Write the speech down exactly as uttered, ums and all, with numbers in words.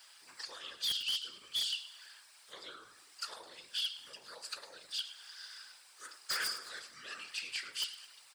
clients, students, other colleagues, mental health colleagues. I have many teachers